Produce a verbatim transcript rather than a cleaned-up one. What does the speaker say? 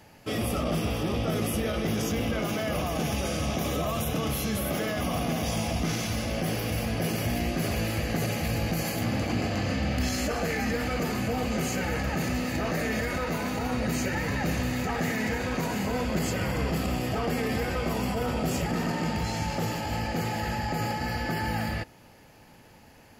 Plutaju sijanih življeva nema, raspod sistema. Da je jednom moguće, da je jednom moguće, da je jednom moguće, da je jednom moguće.